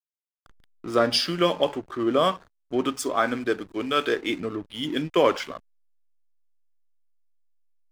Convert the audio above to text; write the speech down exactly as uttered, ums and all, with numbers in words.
Sein Schüler Otto Köhler wurde zu einem der Begründer der Ethnologie in Deutschland.